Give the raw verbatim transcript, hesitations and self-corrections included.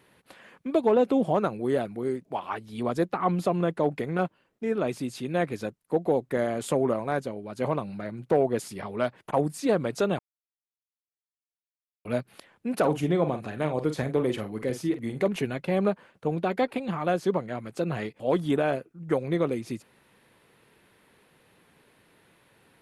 咁不過咧，都可能會有人會懷疑或者擔心咧，究竟咧呢啲利是錢咧，其實嗰個嘅數量咧，就或者可能唔係咁多嘅時候咧，投資係咪真係咧？咁就住呢個問題咧，我都請到理財會計師袁金泉阿 Cam 咧，同大家傾下咧，小朋友係咪真係可以咧用呢個利是